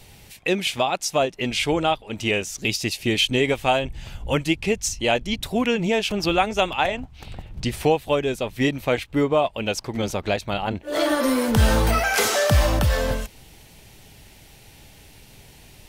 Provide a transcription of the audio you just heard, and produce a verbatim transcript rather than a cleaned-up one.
im Schwarzwald in Schonach und hier ist richtig viel Schnee gefallen. Und die Kids, ja, die trudeln hier schon so langsam ein. Die Vorfreude ist auf jeden Fall spürbar und das gucken wir uns auch gleich mal an.